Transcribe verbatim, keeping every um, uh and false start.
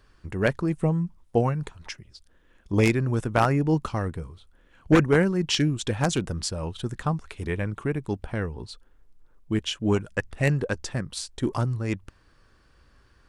directly from foreign countries, laden with valuable cargoes, would rarely choose to hazard themselves to the complicated and critical perils which would attend attempts to unlade